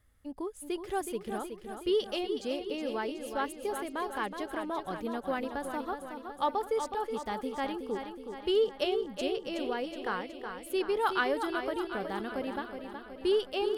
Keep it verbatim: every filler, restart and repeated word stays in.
ଶୀଘ୍ର ଶୀଘ୍ର P M J ଏ Y ସ୍ୱାସ୍ଥ୍ୟ ସେବା କାର୍ଯ୍ୟକ୍ରମ ଅଧୀନକୁ ଆଣିବା ସହ ଅବଶିଷ୍ଟ ହିତାଧିକାରୀଙ୍କୁ ପି ଏମ୍ ଜେ ଏ ୱାଇ କାର୍ଡ ଶିବିର ଆୟୋଜନ କରି ପ୍ରଦାନ କରିବା, ପି ଏମ୍